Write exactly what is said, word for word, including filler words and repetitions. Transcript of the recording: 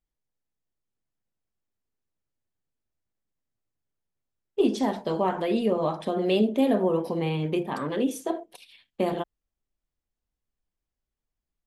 Sì, certo, guarda, io attualmente lavoro come data analyst per